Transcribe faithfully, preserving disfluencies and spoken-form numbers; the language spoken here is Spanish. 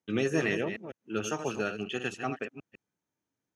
El mes de enero, los ojos de las muchachas campean.